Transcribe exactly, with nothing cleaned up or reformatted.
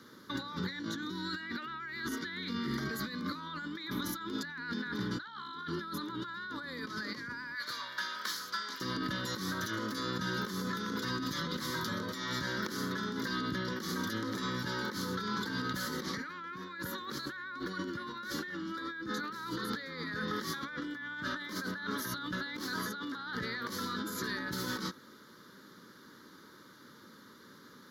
Walk into that glorious day. It's been calling me for some time now. Lord knows I'm on my way, but here I go. You know, I always thought that I wouldn't know I'd been living till I was dead. But now I think that that was something that somebody else once said.